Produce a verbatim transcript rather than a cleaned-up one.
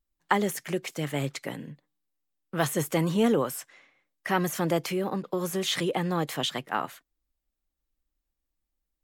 alles Glück der Welt gönnen. »Was ist denn hier los?« kam es von der Tür und Ursel schrie erneut vor Schreck auf.